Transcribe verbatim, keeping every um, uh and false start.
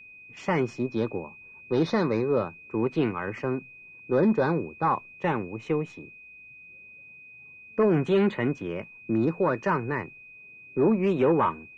善习结果，为善为恶逐境而生，轮转五道，暂无休息。动经沉结，迷惑障难，如鱼有网，